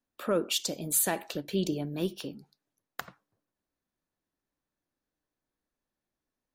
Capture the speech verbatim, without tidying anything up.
approach to encyclopedia making.